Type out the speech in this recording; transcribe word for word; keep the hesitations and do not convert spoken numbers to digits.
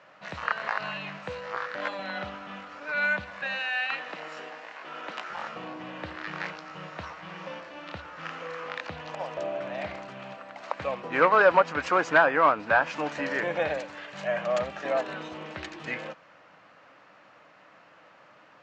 You don't really have much of a choice now. You're on national T V. Hey, hold on, let's see all this.